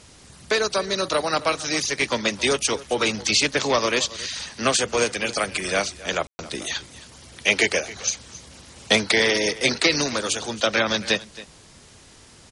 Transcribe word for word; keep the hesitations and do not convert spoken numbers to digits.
Pero también otra buena parte dice que con veintiocho o veintisiete jugadores no se puede tener tranquilidad en la plantilla. ¿En qué quedamos? ¿En qué, en qué número se juntan realmente